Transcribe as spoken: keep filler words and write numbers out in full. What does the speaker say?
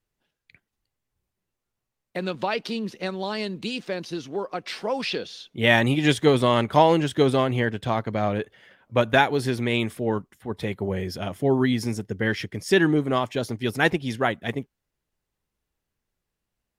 And the Vikings and Lion defenses were atrocious. Yeah, and he just goes on. Colin just goes on here to talk about it. But that was his main four four takeaways, uh, four reasons that the Bears should consider moving off Justin Fields. And I think he's right. I think